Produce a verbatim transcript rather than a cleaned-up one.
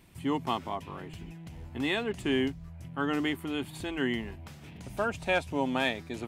fuel pump operation. And the other two are going to be for the sender unit. The first test we'll make is